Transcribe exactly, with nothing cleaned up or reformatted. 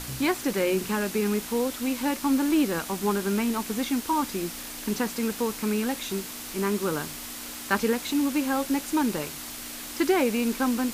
Yesterday in Caribbean Report, we heard from the leader of one of the main opposition parties contesting the forthcoming election in Anguilla. That election will be held next Monday. Today, the incumbent